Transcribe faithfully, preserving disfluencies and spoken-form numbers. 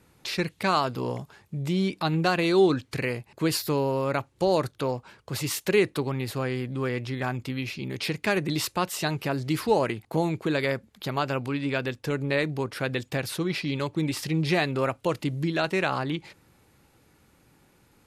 cercato di andare oltre questo rapporto così stretto con i suoi due giganti vicini e cercare degli spazi anche al di fuori, con quella che è chiamata la politica del third neighbor, cioè del terzo vicino, quindi stringendo rapporti bilaterali